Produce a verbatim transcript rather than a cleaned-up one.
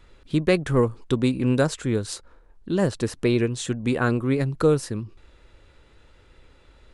He begged her to be industrious, lest his parents should be angry and curse him.